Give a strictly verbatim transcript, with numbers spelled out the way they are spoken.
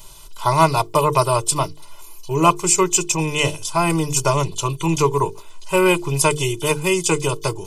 강한 압박을 받아왔지만 올라프 숄츠 총리의 사회민주당은 전통적으로 해외 군사 개입에 회의적이었다고